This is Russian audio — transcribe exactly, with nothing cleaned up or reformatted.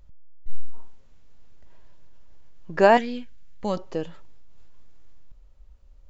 гарри поттер